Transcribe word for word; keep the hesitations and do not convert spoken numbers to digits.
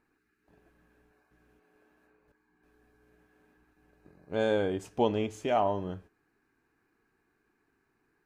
É exponencial, né?